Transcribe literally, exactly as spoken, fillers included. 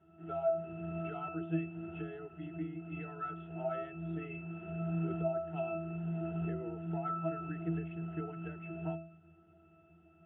Jobbersync, J O B B E R S I N C dot com. We have over five hundred reconditioned fuel injection pumps.